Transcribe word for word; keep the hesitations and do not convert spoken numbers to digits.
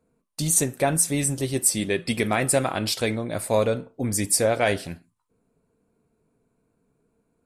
Dies sind ganz wesentliche Ziele, die gemeinsame Anstrengungen erfordern, um sie zu erreichen.